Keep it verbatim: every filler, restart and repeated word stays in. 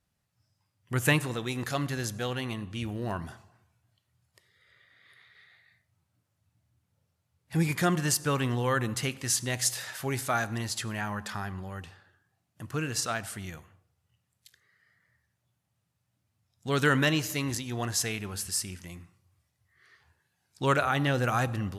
We're thankful that we can come to this building and be warm. And we can come to this building, Lord, and take this next forty-five minutes to an hour time, Lord, and put it aside for you. Lord, there are many things that you want to say to us this evening. Lord, I know that I've been